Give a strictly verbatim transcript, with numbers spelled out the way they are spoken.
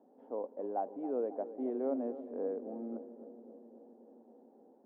El latido de Castilla y León es eh, un